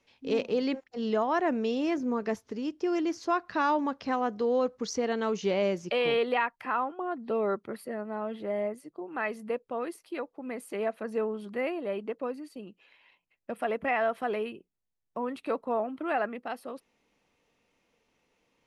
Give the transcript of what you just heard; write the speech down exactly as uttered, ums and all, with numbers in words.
E- Ele melhora mesmo a gastrite ou ele só acalma aquela dor por ser analgésico? Ele acalma a dor por ser analgésico, mas depois que eu comecei a fazer uso dele, aí depois assim, eu falei pra ela, eu falei onde que eu compro, ela me passou